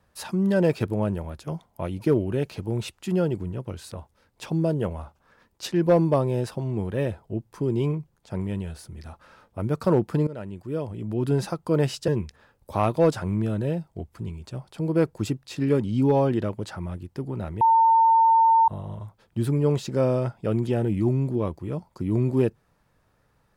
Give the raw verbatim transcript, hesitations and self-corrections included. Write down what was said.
삼 년에 개봉한 영화죠. 아, 이게 올해 개봉 십 주년이군요. 벌써. 천만 영화. 칠 번 방의 선물의 오프닝 장면이었습니다. 완벽한 오프닝은 아니고요. 이 모든 사건의 시작은 과거 장면의 오프닝이죠. 천구백구십칠 년 이월이라고 자막이 뜨고 나면 어, 유승용 씨가 연기하는 용구하고요. 그 용구의